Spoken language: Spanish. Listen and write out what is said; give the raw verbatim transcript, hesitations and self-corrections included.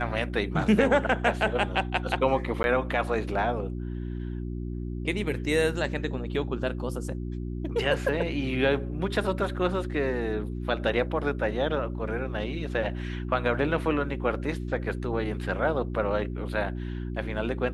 Exactamente, y más de una ocasión. No es como que fuera un caso aislado. Qué divertida es la gente cuando quiere ocultar cosas, ¿eh? Ya sé, y hay muchas otras cosas que faltaría por detallar ocurrieron ahí. O sea, Juan Gabriel no fue el único artista que estuvo ahí encerrado, pero hay, o sea, al final de cuentas